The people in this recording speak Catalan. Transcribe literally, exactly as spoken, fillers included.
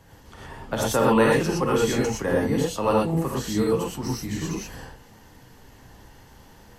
Estableix operacions prèvies a la confecció dels postissos